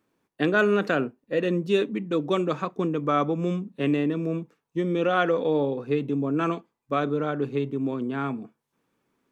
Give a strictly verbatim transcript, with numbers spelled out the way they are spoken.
E ngal natal eɗen jiya ɓiɗɗo gonɗo hakkunde baaba mum e nene mum, yummiraɗo o heydi mo nano, babiraɗo heydi mo nyamo.